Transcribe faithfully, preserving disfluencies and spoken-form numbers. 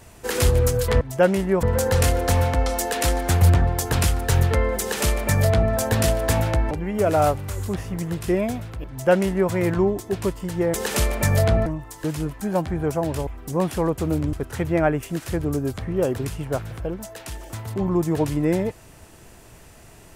D'Amelio. Aujourd'hui, il y a la possibilité d'améliorer l'eau au quotidien. De plus en plus de gens aujourd'hui vont sur l'autonomie. On peut très bien aller filtrer de l'eau de pluie avec British Berkefeld ou l'eau du robinet.